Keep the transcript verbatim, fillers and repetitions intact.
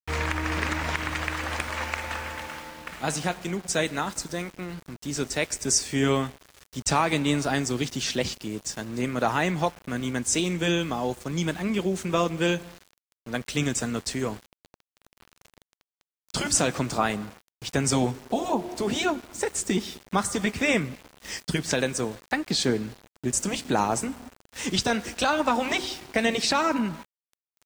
Also ich hatte genug Zeit nachzudenken und dieser Text ist für die Tage, in denen es einem so richtig schlecht geht, an denen man daheim hockt, man niemand sehen will, man auch von niemand angerufen werden will und dann klingelt es an der Tür. Trübsal kommt rein. Ich dann so, oh, du hier, setz dich, mach's dir bequem. Trübsal dann so, Dankeschön, willst du mich blasen? Ich dann, klar, warum nicht, kann ja nicht schaden.